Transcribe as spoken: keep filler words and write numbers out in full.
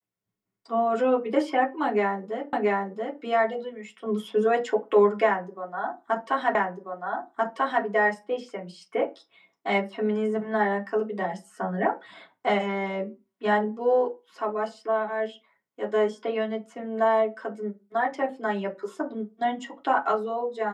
Doğru. Bir de şey aklıma geldi geldi. Bir yerde duymuştum bu sözü ve çok doğru geldi bana. Hatta ha geldi bana. Hatta ha bir derste işlemiştik. E, feminizmle alakalı bir dersi sanırım. E, Yani bu savaşlar ya da işte yönetimler kadınlar tarafından yapılsa bunların çok daha az olacağını